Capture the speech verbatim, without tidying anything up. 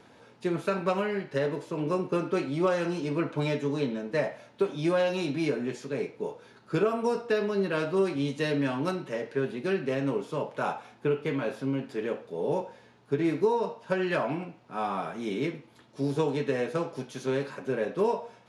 지금 쌍방울 대북송금, 그건 또 이화영이 입을 봉해주고 있는데 또 이화영의 입이 열릴 수가 있고, 그런 것 때문이라도 이재명은 대표직을 내놓을 수 없다, 그렇게 말씀을 드렸고, 그리고 설령 아, 이 구속이 돼서 구치소에 가더라도